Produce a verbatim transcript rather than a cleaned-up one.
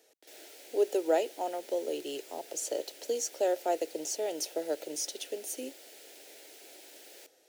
Would the Right Honourable Lady opposite please clarify the concerns for her constituency?